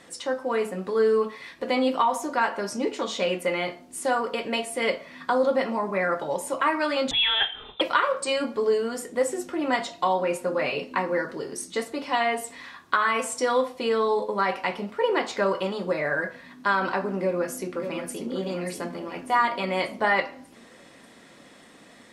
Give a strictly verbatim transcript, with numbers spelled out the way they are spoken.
It's turquoise and blue, but then you've also got those neutral shades in it, so it makes it a little bit more wearable. So I really enjoy it. If I do blues, this is pretty much always the way I wear blues, just because I still feel like I can pretty much go anywhere. Um, I wouldn't go to a super fancy meeting or something like that in it, but